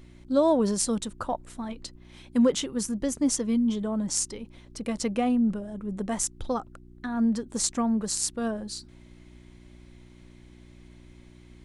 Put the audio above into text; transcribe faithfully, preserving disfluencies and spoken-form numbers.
Law was a sort of cockfight, in which it was the business of injured honesty to get a game bird with the best pluck and the strongest spurs.